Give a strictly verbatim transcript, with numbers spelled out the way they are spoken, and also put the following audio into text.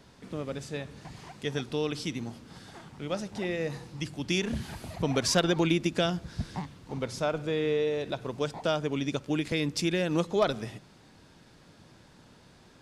Esto me parece que es del todo legítimo. Lo que pasa es que discutir, conversar de política, conversar de las propuestas de políticas públicas en Chile no es cobarde.